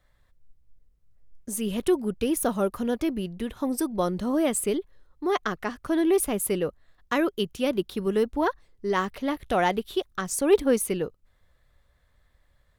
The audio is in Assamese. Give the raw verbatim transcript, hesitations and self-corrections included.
যিহেতু গোটেই চহৰখনতে বিদ্যুৎ সংযোগ বন্ধ হৈ আছিল, মই আকাশখনলৈ চাইছিলোঁ আৰু এতিয়া দেখিবলৈ পোৱা লাখ লাখ তৰা দেখি আচৰিত হৈছিলোঁ।